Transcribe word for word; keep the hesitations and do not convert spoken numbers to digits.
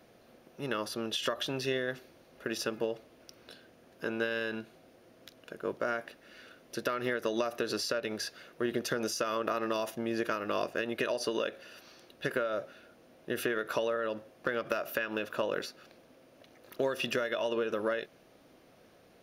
you know, some instructions here, pretty simple. And then if I go back, so down here at the left there's a settings where you can turn the sound on and off, music on and off, and you can also like pick a your favorite color. It'll bring up that family of colors. Or if you drag it all the way to the right,